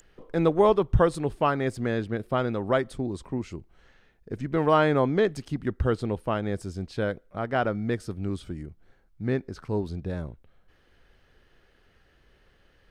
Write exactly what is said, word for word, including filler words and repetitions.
In the world of personal finance management, finding the right tool is crucial. If you've been relying on Mint to keep your personal finances in check, I got a mix of news for you. Mint is closing down.